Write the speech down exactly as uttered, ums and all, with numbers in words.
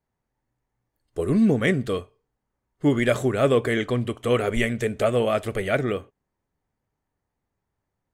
Por un momento, hubiera jurado que el conductor había intentado atropellarlo.